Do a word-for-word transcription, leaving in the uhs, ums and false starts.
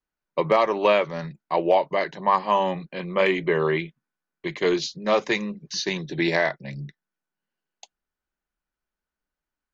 About eleven, I walked back to my home in Mayberry because nothing seemed to be happening.